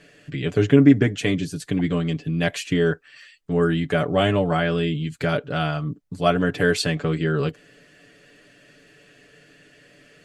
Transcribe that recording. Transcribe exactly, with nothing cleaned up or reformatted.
be. If there's going to be big changes, it's going to be going into next year, where you've got Ryan O'Reilly, you've got um, Vladimir Tarasenko here. Like,